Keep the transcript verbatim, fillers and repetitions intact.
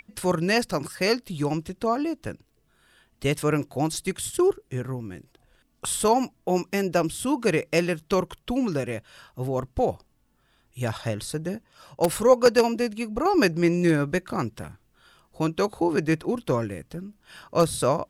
Voor nästan helt gömt i toaletten. Det var en konstig sur i rummet. Som om en dammsugare eller torktumlare var på. Jag hälsade och frågade om det gick bra med min nya bekanta. Hon tog huvudet ur toaletten och sa